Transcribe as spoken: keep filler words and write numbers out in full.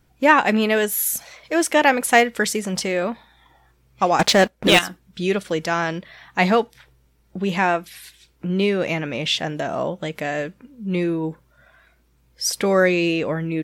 Yeah, I mean, it was it was good. I'm excited for season two. I'll watch it. It yeah. was beautifully done. I hope we have new animation, though, like a new story or new